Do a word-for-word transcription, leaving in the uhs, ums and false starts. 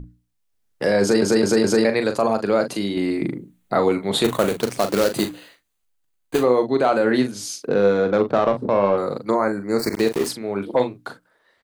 آه، زي زي زي زي يعني اللي طالعه دلوقتي، او الموسيقى اللي بتطلع دلوقتي تبقى موجودة على الريلز. آه، لو تعرفها، نوع الميوزك ديت اسمه الفونك.